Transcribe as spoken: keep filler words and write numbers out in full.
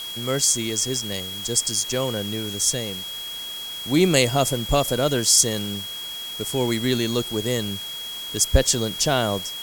Mercy is his name, just as Jonah knew the same. We may huff and puff at others' sin before we really look within. This petulant child